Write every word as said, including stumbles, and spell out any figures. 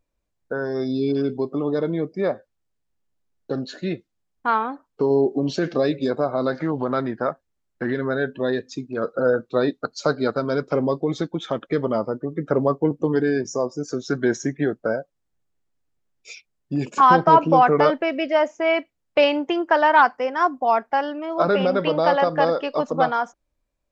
अ, ये बोतल वगैरह नहीं होती है कंच की। हाँ। तो उनसे ट्राई किया था, हालांकि वो बना नहीं था। लेकिन मैंने ट्राई अच्छी किया, ट्राई अच्छा किया था। मैंने थर्माकोल से कुछ हटके बना था, क्योंकि थर्माकोल तो मेरे हिसाब से सबसे बेसिक ही होता है। ये हाँ, तो तो आप मतलब थोड़ा। बॉटल पे भी जैसे पेंटिंग कलर आते हैं ना, बॉटल में वो अरे मैंने पेंटिंग बनाया था, कलर मैं करके कुछ अपना बना सकते।